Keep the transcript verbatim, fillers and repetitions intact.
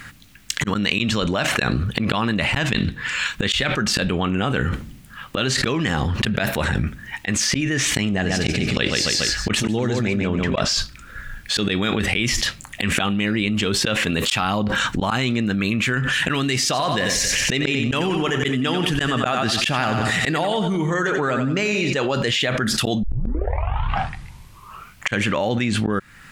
And when the angel had left them and gone into heaven, the shepherds said to one another, "Let us go now to Bethlehem and see this thing that has taken place, which the Lord has made known to us." So they went with haste and found Mary and Joseph and the child lying in the manger. And when they saw this, they made known what had been known to them about this child. And all who heard it were amazed at what the shepherds told them. Treasured all these words